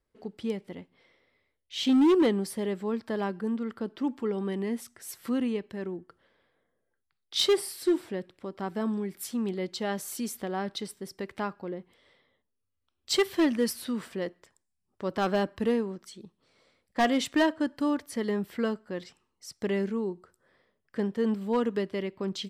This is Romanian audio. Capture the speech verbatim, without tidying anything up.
cu pietre și nimeni nu se revoltă la gândul că trupul omenesc sfârie pe rug. Ce suflet pot avea mulțimile ce asistă la aceste spectacole? Ce fel de suflet pot avea preoții care își pleacă torțele în flăcări spre rug, cântând vorbe de reconciliere